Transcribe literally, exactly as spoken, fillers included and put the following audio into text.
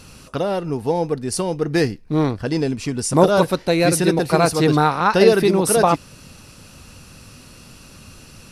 استقرار نوفمبر ديسمبر باهي. خلينا نمشيو للاستقرار. موقف التيار الديمقراطي مع ألفين وسبعطاش